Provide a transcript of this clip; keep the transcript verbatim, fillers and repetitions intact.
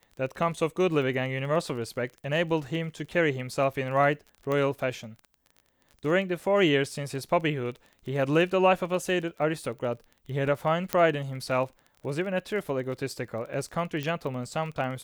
that comes of good living and universal respect enabled him to carry himself in right, royal fashion. During the four years since his puppyhood, he had lived the life of a sated aristocrat. He had a fine pride in himself, was even a trifle egotistical, as country gentlemen sometimes